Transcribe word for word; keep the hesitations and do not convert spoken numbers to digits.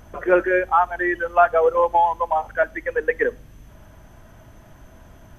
വാക്കുകൾക്ക് ആ നിലയിലുള്ള ഗൗരവമോ ഒന്നും കൽപ്പിക്കുന്നില്ലെങ്കിലും